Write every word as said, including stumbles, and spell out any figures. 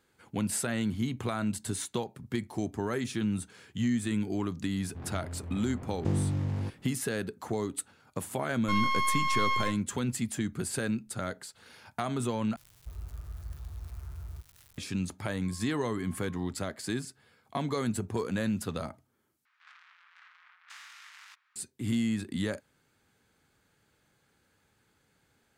when saying he planned to stop big corporations using all of these tax loopholes. He said, quote, "A fireman, a teacher paying twenty-two percent tax, Amazon paying zero in federal taxes. I'm going to put an end to that." He's yet